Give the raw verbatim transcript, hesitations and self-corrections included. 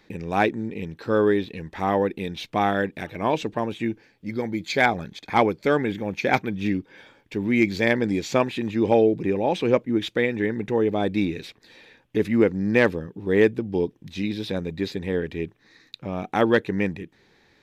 enlightened, encouraged, empowered, inspired. I can also promise you, you're going to be challenged. Howard Thurman is going to challenge you to re-examine the assumptions you hold, but he'll also help you expand your inventory of ideas. If you have never read the book, Jesus and the Disinherited, uh, I recommend it.